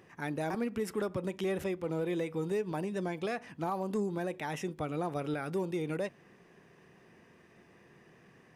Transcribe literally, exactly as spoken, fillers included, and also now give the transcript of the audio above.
and Ameen breeze கூட பார்த்தீங்கன்னா கிளியரிஃபை பண்ணுவார், லைக் வந்து மணி இந்த பேங்க்கில் நான் வந்து உன் மேலே கேஷ் இன் பண்ணலாம் வரல, அது வந்து என்னோட